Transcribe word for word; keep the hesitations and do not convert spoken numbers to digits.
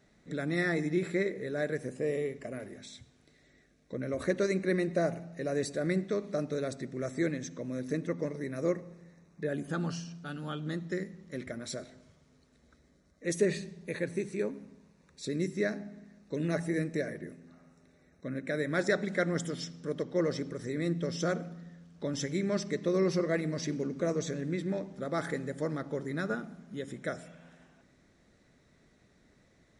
Planea y dirige el A R C C Canarias, con el objeto de incrementar el adiestramiento tanto de las tripulaciones como del centro coordinador. Realizamos anualmente el CANASAR. Este ejercicio se inicia con un accidente aéreo, con el que, además de aplicar nuestros protocolos y procedimientos S A R, conseguimos que todos los organismos involucrados en el mismo trabajen de forma coordinada y eficaz.